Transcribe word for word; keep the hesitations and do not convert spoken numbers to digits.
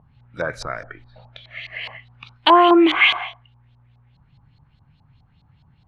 that side piece? Um...